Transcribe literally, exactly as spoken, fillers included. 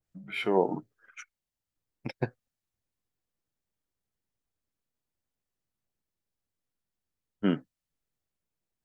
Bir şey oldu. Hı.